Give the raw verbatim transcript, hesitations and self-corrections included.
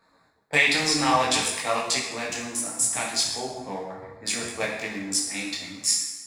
Peyton's knowledge of Celtic legends and Scottish folklore is reflected in his paintings.